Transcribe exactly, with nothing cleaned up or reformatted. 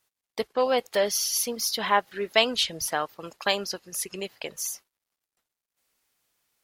The poet thus seems to have revenged himself on claims of insignificance.